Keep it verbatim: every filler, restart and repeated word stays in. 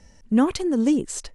Not in the least.